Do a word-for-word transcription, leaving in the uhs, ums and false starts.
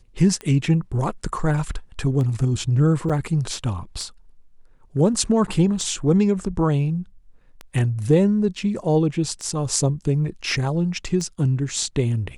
his agent brought the craft to one of those nerve-wracking stops. Once more came a swimming of the brain, and then the geologist saw something that challenged his understanding.